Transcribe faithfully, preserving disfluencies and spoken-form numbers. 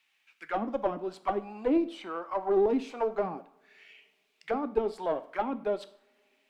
The God of the Bible is by nature a relational God. God does love. God does